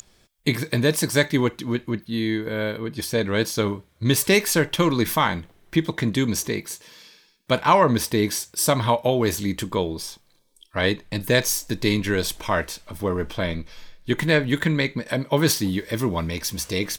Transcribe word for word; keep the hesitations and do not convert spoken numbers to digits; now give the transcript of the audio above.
And that's exactly what what, what you uh, what you said, right? So mistakes are totally fine. People can do mistakes, but our mistakes somehow always lead to goals, right? And that's the dangerous part of where we're playing. You can have you can make obviously you, everyone makes mistakes,